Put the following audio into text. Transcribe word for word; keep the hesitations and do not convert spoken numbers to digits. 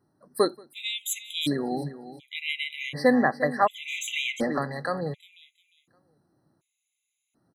ฝึกผิวเช่นแบบไปเข้าตอนนี้ก็มี